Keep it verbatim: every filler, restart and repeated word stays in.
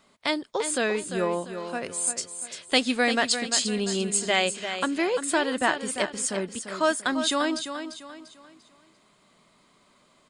and also, and also your, your host. host. Thank you very, Thank much, you very for much tuning for tuning in today. In today. I'm very I'm excited, very excited about, this, about episode this episode because I'm joined... I'm joined